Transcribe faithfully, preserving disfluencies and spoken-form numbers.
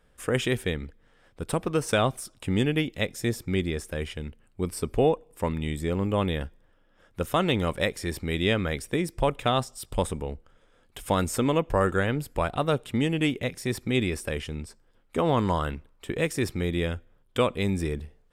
Fresh F M, the top of the South's community access media station, with support from New Zealand On Air. The funding of Access Media makes these podcasts possible. To find similar programs by other community access media stations, go online to access media dot n z.